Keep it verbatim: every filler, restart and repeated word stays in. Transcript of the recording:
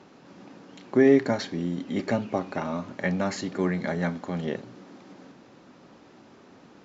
Kuih Kaswi, Ikan Bakar and Nasi Goreng Ayam Kunyit